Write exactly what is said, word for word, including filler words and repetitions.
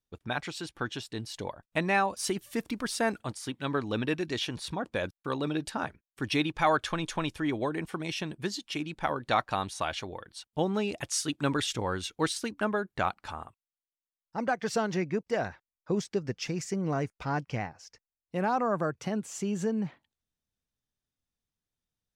with mattresses purchased in-store. And now, save fifty percent on Sleep Number limited edition smart beds for a limited time. For J D Power twenty twenty-three award information, visit j d power dot com slash awards. Only at Sleep Number stores or sleep number dot com. I'm Doctor Sanjay Gupta, host of the Chasing Life podcast. In honor of our tenth season,